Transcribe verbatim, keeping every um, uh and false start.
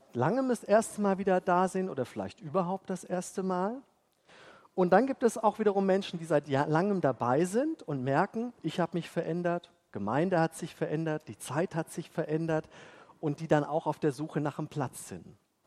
langem das erste Mal wieder da sind oder vielleicht überhaupt das erste Mal. Und dann gibt es auch wiederum Menschen, die seit langem dabei sind und merken, ich habe mich verändert, Gemeinde hat sich verändert, die Zeit hat sich verändert und die dann auch auf der Suche nach einem Platz sind.